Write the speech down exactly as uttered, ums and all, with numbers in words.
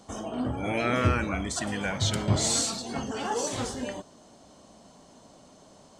Nah, nah di sinilah sus.